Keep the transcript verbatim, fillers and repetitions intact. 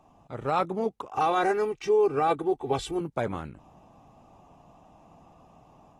راگمُک آوارہنم چھُ راگمُک وسوُن پیمانہٕ۔